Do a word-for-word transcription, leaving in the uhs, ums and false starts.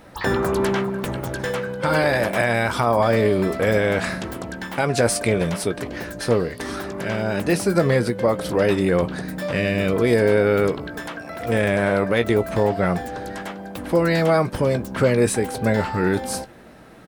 Hi, uh, how are you? Uh, I'm just kidding, sorry. Uh, this is the Music Box Radio. Uh, we are a radio program, forty-one point two six megahertz.